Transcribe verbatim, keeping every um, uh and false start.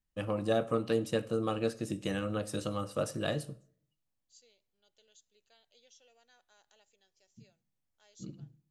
Mejor ya de pronto hay ciertas marcas que sí tienen un acceso más fácil a eso. Sí, no te lo explican. Ellos solo van a, a- a la financiación, a eso van.